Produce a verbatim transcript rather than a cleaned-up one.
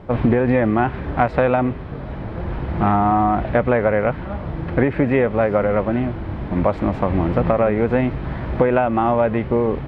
बेल्जियममा आसाइलम apply गरेर refugee apply गरेर पनि बस्न सक्नुहुन्छ। तर यो चाहिँ पहिला माओवादीको